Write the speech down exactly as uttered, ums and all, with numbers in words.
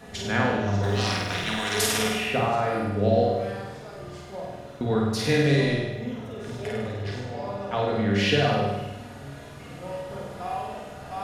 Now number shy, wall, who are timid, kind of like drawn out of your shell.